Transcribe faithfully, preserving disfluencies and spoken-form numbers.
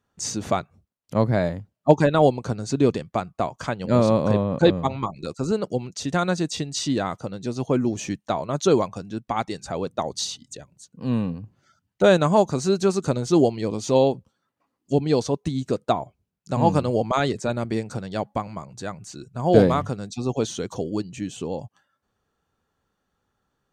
吃饭。OK OK， 那我们可能是六点半到，看有没有什么可以、呃、可以帮忙的。可是我们其他那些亲戚啊，可能就是会陆续到，那最晚可能就是八点才会到齐这样子。嗯，对。然后可是就是可能是我们有的时候，我们有时候第一个到，然后可能我妈也在那边，可能要帮忙这样子。然后我妈可能就是会随口问一句说：“